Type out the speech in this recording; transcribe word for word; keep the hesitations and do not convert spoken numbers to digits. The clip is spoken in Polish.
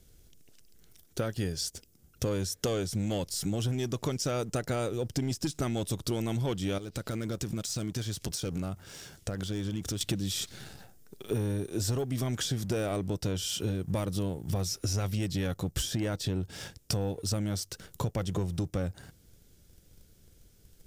Tak jest. To jest, to jest moc. Może nie do końca taka optymistyczna moc, o którą nam chodzi, ale taka negatywna czasami też jest potrzebna. Także jeżeli ktoś kiedyś y, zrobi wam krzywdę albo też y, bardzo was zawiedzie jako przyjaciel, to zamiast kopać go w dupę,